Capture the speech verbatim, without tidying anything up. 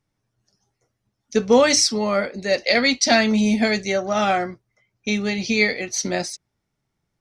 The boy swore that every time he heard the alarm, he would hear its message.